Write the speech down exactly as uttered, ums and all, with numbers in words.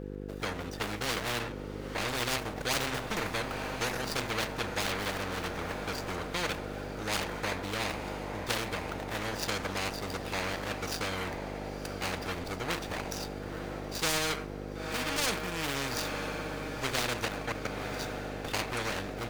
film and T V. And finally enough, quite a few of them were also directed by reanimated director Stuart Gordon, like From Beyond, Dagon, and also the Masters of Horror episode uh, Dreams of the Witch House. So, even though he is without a doubt one of the most popular and